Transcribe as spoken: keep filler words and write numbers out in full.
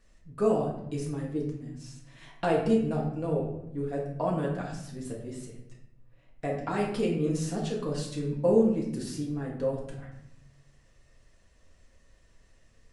God is my witness. I did not know you had honored us with a visit, and I came in such a costume only to see my daughter.